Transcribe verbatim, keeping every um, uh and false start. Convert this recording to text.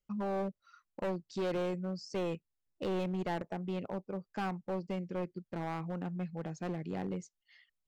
o, o quieres, no sé, eh, mirar también otros campos dentro de tu trabajo, unas mejoras salariales.